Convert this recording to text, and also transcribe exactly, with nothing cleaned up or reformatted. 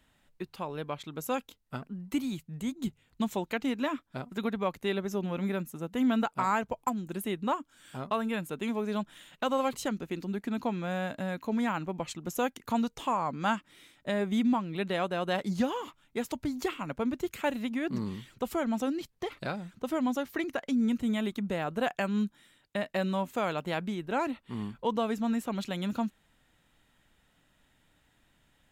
utallige barselbesøk. Ja. Dritdigg når folk er tydelige. Ja. Det går tilbake til episoden vår om grensesetting, men det er på andre siden da, ja. av den grensesettingen. Folk sier sånn, ja, det hadde vært kjempefint om du kunne komme, uh, komme gjerne på barselbesøk. Kan du ta med, uh, vi mangler det og det og det. Ja, jeg stopper gjerne på en butikk, herregud. Mm. Da føler man seg nyttig. Ja. Da føler man seg flink. Det er ingenting jeg liker bedre enn, uh, enn å føle at jeg bidrar. Mm. Og da hvis man i samme slengen kan